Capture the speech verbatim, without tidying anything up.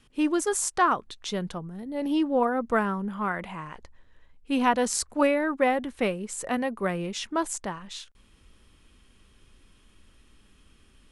He was a stout gentleman, and he wore a brown hard hat. He had a square red face and a grayish mustache.